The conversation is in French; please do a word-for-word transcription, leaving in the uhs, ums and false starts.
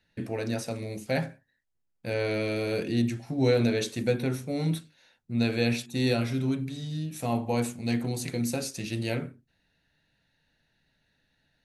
pour l'anniversaire de mon frère. Euh, et du coup, ouais, on avait acheté Battlefront, on avait acheté un jeu de rugby. Enfin, bref, on avait commencé comme ça, c'était génial.